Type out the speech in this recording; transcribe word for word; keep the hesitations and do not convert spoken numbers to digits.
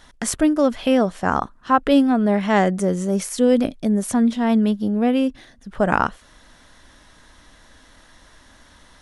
A sprinkle of hail fell, hopping on their heads as they stood in the sunshine making ready to put off.